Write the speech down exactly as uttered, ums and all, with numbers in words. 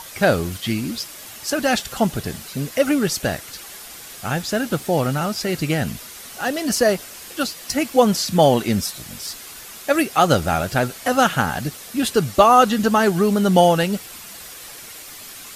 Cove, Jeeves. So dashed competent in every respect. I've said it before, and I'll say it again. I mean to say, just take one small instance. Every other valet I've ever had used to barge into my room in the morning,